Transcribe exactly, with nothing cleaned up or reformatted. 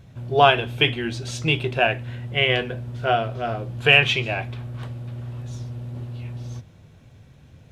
line of figures: Sneak Attack and uh, uh, Vanishing Act.